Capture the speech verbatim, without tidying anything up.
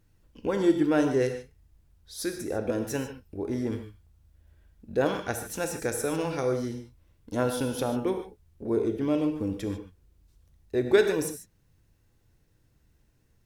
Wɔnyɛ adwuma nyɛ so di abɔnten wɔ eyim. Dam asetena sikasɛm ho haw yi nya nsonsuando wɔ adwuma no mpontom. Eguadim